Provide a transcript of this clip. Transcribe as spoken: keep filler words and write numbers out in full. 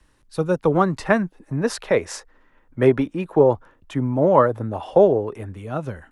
so that the one-tenth in this case may be equal to more than the whole in the other.